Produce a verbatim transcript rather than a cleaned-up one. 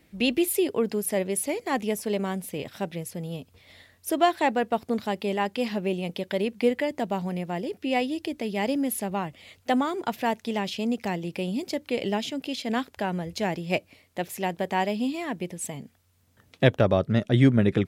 BBC Urdu service है। नादिया सुलेमान से खबरें सुनिए। सुबह खैबर पख्तूनख्वा के इलाके हवेलियां के करीब गिरकर तबाह होने वाले पीआईए के तैयारे में सवार तमाम अफराद की लाशें निकाल ली गई हैं, जबकि लाशों की शनाख्त का अमल जारी है। तफसीलात बता रहे हैं आबिद हुसैन। एबटाबाद में अयूब मेडिकल